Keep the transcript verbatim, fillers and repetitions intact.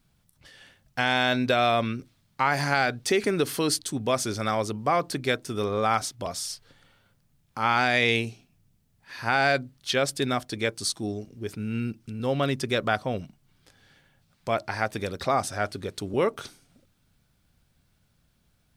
And um, I had taken the first two buses, and I was about to get to the last bus. I had just enough to get to school with n- no money to get back home. But I had to get a class. I had to get to work.